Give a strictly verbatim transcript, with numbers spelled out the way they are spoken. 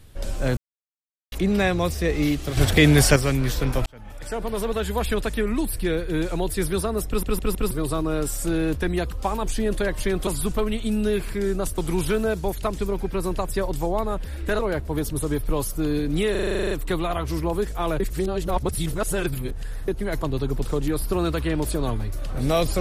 Inne emocje i troszeczkę inny sezon niż ten poprzedni. Chciałem pana zapytać właśnie o takie ludzkie emocje związane z prez, prez, prez, prez, związane z tym, jak pana przyjęto, jak przyjęto z zupełnie innych nas to drużynę, bo w tamtym roku prezentacja odwołana. Teraz, jak powiedzmy sobie wprost, nie w kewlarach żużlowych, ale w finale na serwy. Jak pan do tego podchodzi od strony takiej emocjonalnej? No,